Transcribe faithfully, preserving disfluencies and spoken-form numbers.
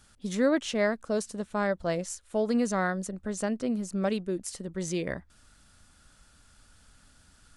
He drew a chair close to the fireplace, folding his arms and presenting his muddy boots to the brazier.